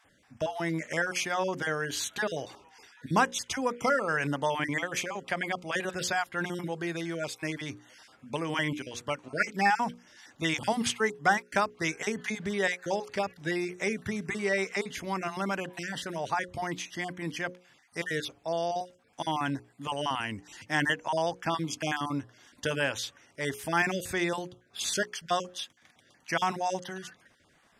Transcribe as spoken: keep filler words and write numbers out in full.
Boeing Air Show. There is still much to occur in the Boeing Air Show. Coming up later this afternoon will be the U S Navy Blue Angels. But right now, the Home Street Bank Cup, the A P B A Gold Cup, the A P B A H one Unlimited National High Points Championship, it is all on the line. And it all comes down to this. A final field, six boats. John Walters,